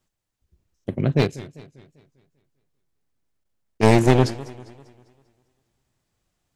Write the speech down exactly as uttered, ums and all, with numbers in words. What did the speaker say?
¿Lo conoces? Es de los